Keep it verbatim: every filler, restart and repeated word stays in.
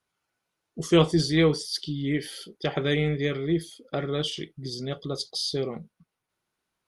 Ufiɣ tizyawt tettkeyyif, tiḥdayin di rrif, arrac deg uzniq la ttqessiren.